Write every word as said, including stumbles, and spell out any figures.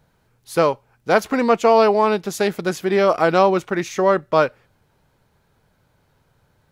So that's pretty much all I wanted to say for this video. I know it was pretty short, but